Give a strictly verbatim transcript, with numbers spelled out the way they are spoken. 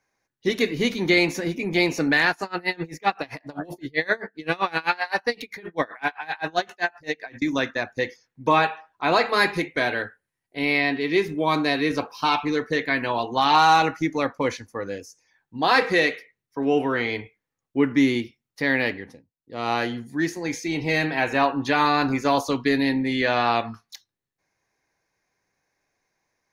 he could he can gain he can gain some mass on him. He's got the the wolfy hair, you know. And I, I think it could work. I, I, I like that pick. I do like that pick, but I like my pick better. And it is one that is a popular pick. I know a lot of people are pushing for this. My pick for Wolverine would be Taron Egerton. Uh, you've recently seen him as Elton John. He's also been in the um,